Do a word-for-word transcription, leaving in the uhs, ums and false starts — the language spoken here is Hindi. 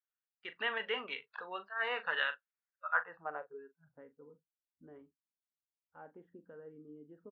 कितने में देंगे? तो बोलता है एक हज़ार तो आर्टिस्ट मना कर देता है साइड से बोल नहीं, आर्टिस्ट की कदर ही नहीं है, जिसको